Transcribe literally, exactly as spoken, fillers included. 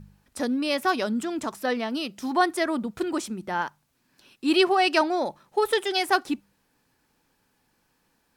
전미에서 연중 적설량이 두 번째로 높은 곳입니다. 일 위 호의 경우 호수 중에서 깊